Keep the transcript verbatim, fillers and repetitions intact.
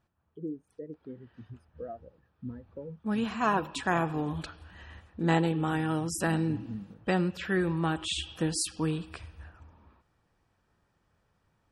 It is dedicated to his brother, Michael. We have traveled many miles and been through much this week.